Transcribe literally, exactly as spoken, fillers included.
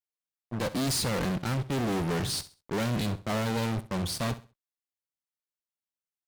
The Isar and Anki rivers run in parallel from south